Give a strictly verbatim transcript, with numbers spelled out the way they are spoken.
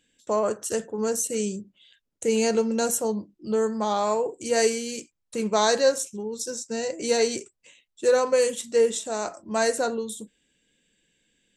Spots é como assim? Tem a iluminação normal e aí tem várias luzes, né? E aí geralmente deixa mais a luz do